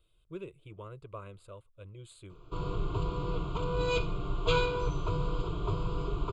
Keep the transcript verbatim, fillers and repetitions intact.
With it, he wanted to buy himself a new suit.